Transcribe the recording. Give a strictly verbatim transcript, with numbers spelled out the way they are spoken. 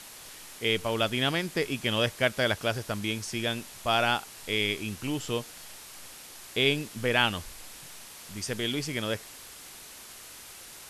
eh, paulatinamente, y que no descarta que las clases también sigan para eh, incluso en verano. Dice Pierluisi que no descarta